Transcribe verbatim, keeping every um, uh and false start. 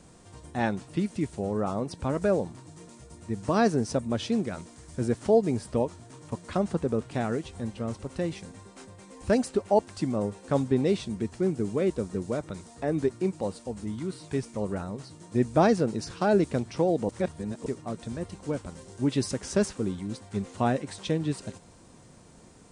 and fifty-four rounds Parabellum. The Bison submachine gun has a folding stock for comfortable carriage and transportation. Thanks to optimal combination between the weight of the weapon and the impulse of the used pistol rounds, the Bison is highly controllable automatic weapon, which is successfully used in fire exchanges at